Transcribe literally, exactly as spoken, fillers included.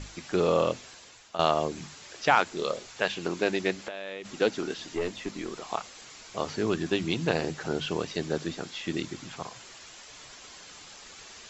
一个呃价格，但是能在那边待比较久的时间去旅游的话，啊、呃，所以我觉得云南可能是我现在最想去的一个地方。